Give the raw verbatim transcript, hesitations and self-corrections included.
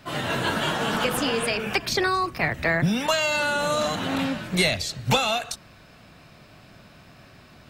Because he is a fictional character. Well, yes, but